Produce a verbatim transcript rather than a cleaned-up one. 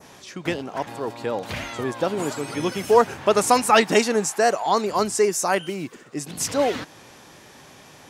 to get an up throw kill. So he's definitely what he's going to be looking for. But the Sun Salutation instead on the unsafe side B is still